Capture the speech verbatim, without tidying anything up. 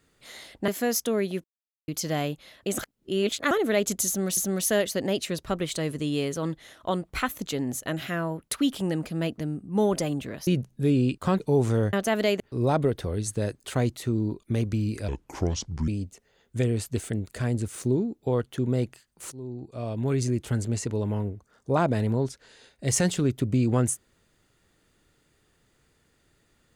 Now, the first story you today is kind of related to some some research that Nature has published over the years on on pathogens and how tweaking them can make them more dangerous. The, the con- over now, Davide, the- laboratories that try to maybe uh, crossbreed various different kinds of flu or to make flu uh, more easily transmissible among lab animals, essentially to be once